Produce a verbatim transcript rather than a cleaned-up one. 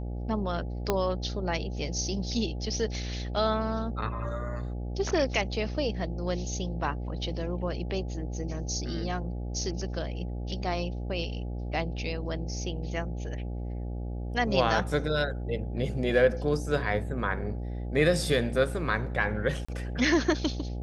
那么多出来一点心意，就是呃，啊，就是感觉会很温馨吧。我觉得如果一辈子只能吃一嗯，样，吃这个应应该会感觉温馨这样子。那你哇，呢？这个你你你的故事还是蛮，你的选择是蛮感人的。